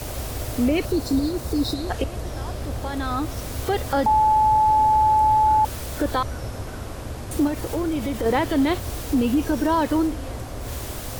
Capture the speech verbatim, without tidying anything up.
में पिछली तुसां एह् कताब तुप्पा ना पर कताब मट होने दे डरै कन्नै मिगी घबराहट होंदी